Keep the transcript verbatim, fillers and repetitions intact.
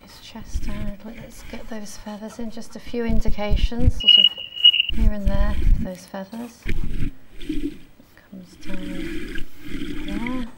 His chest down. Let's get those feathers in. Just a few indications, sort of here and there, of those feathers. It comes down there.